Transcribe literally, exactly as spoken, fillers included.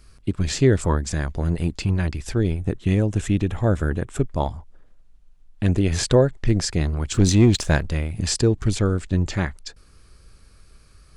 It was here, for example, in eighteen ninety-three that Yale defeated Harvard at football. And the historic pigskin which was used that day is still preserved intact.